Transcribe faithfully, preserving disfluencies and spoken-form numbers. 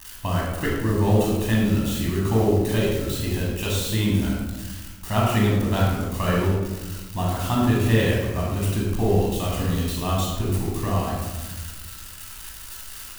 By a quick revolt of tenderness he recalled Kate as he had just seen her, crouching at the back of the cradle, like a hunted hare with uplifted paws uttering its last pitiful cry.